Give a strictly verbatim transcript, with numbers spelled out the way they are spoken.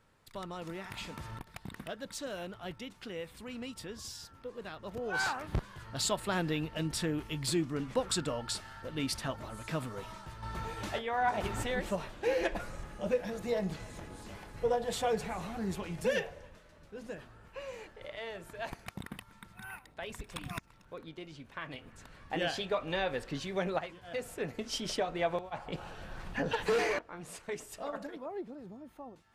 by my reaction. At the turn, I did clear three metres, but without the horse. A soft landing and two exuberant boxer dogs at least helped my recovery. Are you alright? Seriously? I think that was the end. But that just shows how hard it is what you do, doesn't it? It is. Basically, what you did is you panicked, and yeah. then she got nervous because you went like yeah. this, and then she shot the other way. I'm so sorry. Oh, don't worry, God, it's my fault.